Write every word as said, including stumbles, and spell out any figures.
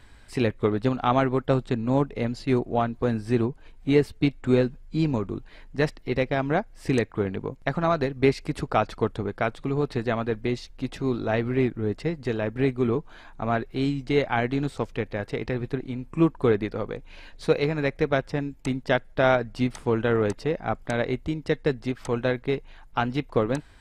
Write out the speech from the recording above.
Select করবে। যেমন আমার বোর্ডটা হচ্ছে node MCU one point zero ESP twelve ই মডিউল, জাস্ট এটাকে আমরা সিলেক্ট করে নেব। এখন আমাদের বেশ কিছু কাজ করতে হবে। কাজগুলো হচ্ছে যে আমাদের বেশ কিছু লাইব্রেরি রয়েছে, যে লাইব্রেরিগুলো আমার এই যে আরডিনো সফটওয়্যারটা আছে এটার ভিতরে ইনক্লুড করে দিতে হবে। সো এখানে দেখতে পাচ্ছেন তিন চারটা জিপ ফোল্ডার রয়েছে, আপনারা এই তিন চারটা জিপ ফোল্ডারকে আনজিপ করবেন।